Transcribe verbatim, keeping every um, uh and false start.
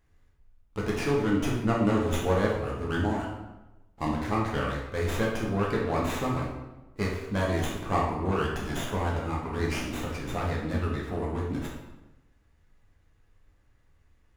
But the children took no notice whatever of the remark. On the contrary, they set to work at once sewing, if that is the proper word to describe an operation such as I had never before witnessed.